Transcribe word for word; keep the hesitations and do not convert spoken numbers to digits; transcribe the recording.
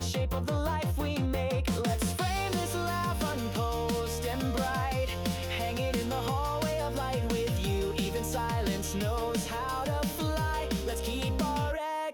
shape of the life we make. Let's frame this laugh unposed and bright, hang it in the hallway of light with you. Even silence knows how to fly. Let's keep